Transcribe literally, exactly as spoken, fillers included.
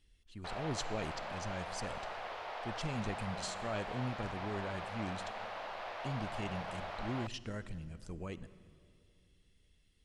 He was always white, as I have said. The change I can describe only by the word I have used, indicating a bluish darkening of the whiteness.